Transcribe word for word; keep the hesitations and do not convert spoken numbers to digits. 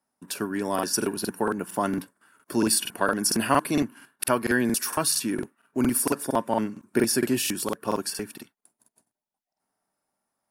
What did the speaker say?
to realize that it was important to fund police departments? And how can Calgarians trust you when you flip-flop on basic issues like public safety?